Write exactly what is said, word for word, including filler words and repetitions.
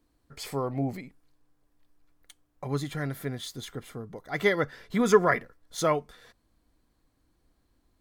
for a movie. Or was he trying to finish the scripts for a book? I can't remember. He was a writer. So